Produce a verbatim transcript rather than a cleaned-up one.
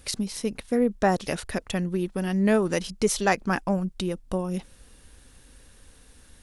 Makes me think very badly of Captain Reed when I know that he disliked my own dear boy.